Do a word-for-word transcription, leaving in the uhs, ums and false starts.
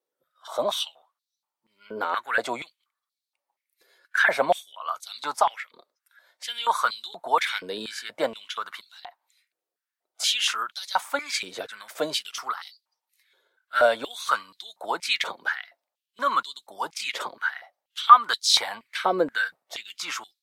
很好，拿过来就用，看什么火了咱们就造什么。现在有很多国产的一些电动车的品牌，其实大家分析一下就能分析得出来。呃，有很多国际厂牌，那么多的国际厂牌，他们的钱，他们的这个技术